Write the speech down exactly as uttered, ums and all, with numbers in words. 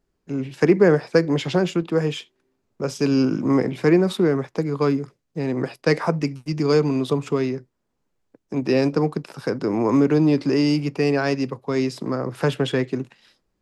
الفريق بقى محتاج، مش عشان أنشيلوتي وحش، بس ال- الفريق نفسه بقى محتاج يغير، يعني محتاج حد جديد يغير من النظام شوية. انت يعني انت ممكن تتخ... مورينيو تلاقيه يجي تاني عادي يبقى كويس، ما ما فيهاش مشاكل.